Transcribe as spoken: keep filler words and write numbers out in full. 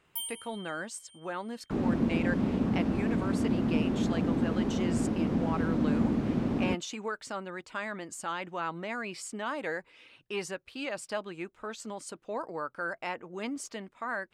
Practical nurse, wellness coordinator at University Gate Schlegel Villages in Waterloo, and she works on the retirement side, while Mary Snyder is a P S W personal support worker at Winston Park